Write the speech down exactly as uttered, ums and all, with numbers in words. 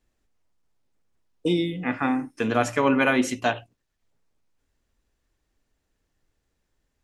Sí, ajá, tendrás que volver a visitar.